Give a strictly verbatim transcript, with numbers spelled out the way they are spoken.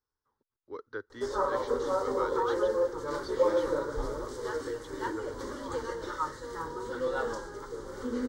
what, that these elections were violations of the